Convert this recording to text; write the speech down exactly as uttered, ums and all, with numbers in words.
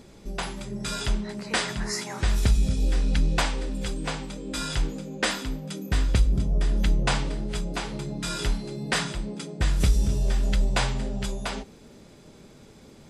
Qué pasión.